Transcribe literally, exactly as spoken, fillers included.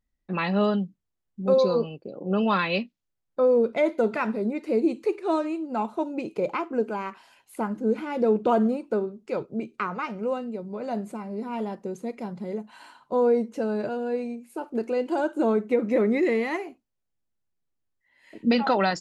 thoải mái hơn, môi Ừ, trường kiểu nước ngoài ấy. ừ, ê, tớ cảm thấy như thế thì thích hơn ý, nó không bị cái áp lực là sáng thứ hai đầu tuần ý, tớ kiểu bị ám ảnh luôn, kiểu mỗi lần sáng thứ hai là tớ sẽ cảm thấy là ôi trời ơi, sắp được lên thớt rồi, kiểu kiểu như thế ấy. Bên cậu là